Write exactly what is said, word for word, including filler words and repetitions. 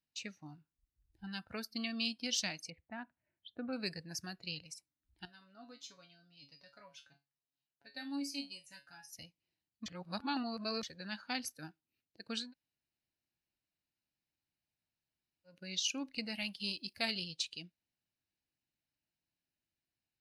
Чего? Она просто не умеет держать их так, чтобы выгодно смотрелись. Она много чего не умеет, эта крошка. Потому и сидит за кассой. Маму балуша до нахальства. Так уже и шубки дорогие, и колечки.